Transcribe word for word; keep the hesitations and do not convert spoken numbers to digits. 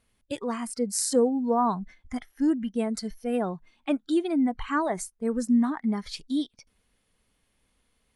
It lasted so long that food began to fail, and even in the palace there was not enough to eat.